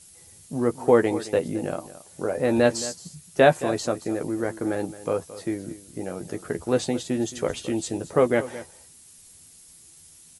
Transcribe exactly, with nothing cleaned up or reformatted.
recordings that you know. Right. And that's definitely something that we recommend both to, you know, the critical listening students, to our students in the program.